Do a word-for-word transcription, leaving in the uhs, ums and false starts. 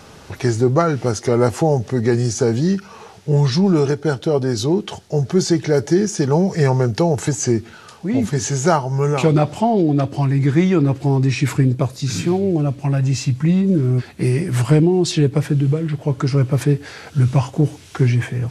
caisse de balle, parce qu'à la fois on peut gagner sa vie, on joue le répertoire des autres, on peut s'éclater, c'est long, et en même temps on fait ces, oui. on fait ces armes-là. Puis on apprend, on apprend les grilles, on apprend à déchiffrer une partition, on apprend la discipline, et vraiment, si j'avais pas fait de balle, je crois que j'aurais pas fait le parcours que j'ai fait.